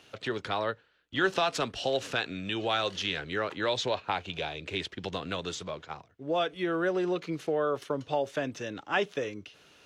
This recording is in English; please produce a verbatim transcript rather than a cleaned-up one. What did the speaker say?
Left here with caller. Your thoughts on Paul Fenton, new Wild G M? You're you're also a hockey guy, in case people don't know this about Collar. What you're really looking for from Paul Fenton, I think,